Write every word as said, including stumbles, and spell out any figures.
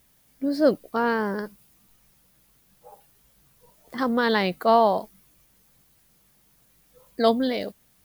รู้สึกว่าทำอะไรก็ล้มเหลว